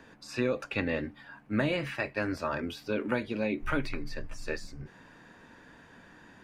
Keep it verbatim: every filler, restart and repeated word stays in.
Cytokinin may affect enzymes that regulate protein synthesis.